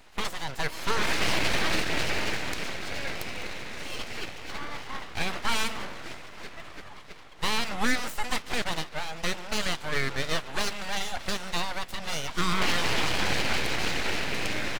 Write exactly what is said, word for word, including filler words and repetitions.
presidential food. And when, when whilst in the cabinet room, the military, when they offend over to me,